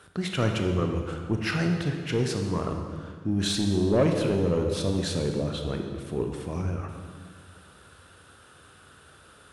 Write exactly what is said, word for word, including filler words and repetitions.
Please try to remember, we're trying to trace a man who was seen loitering around Sunnyside last night before the fire.